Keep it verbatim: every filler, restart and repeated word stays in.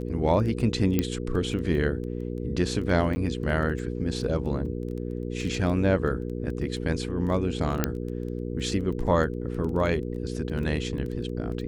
And while he continues to persevere in disavowing his marriage with Miss Evelyn, she shall never, at the expense of her mother's honor, receive a part of her right as the donation of his bounty.